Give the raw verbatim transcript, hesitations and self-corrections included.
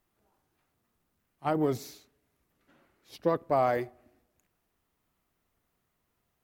I was struck by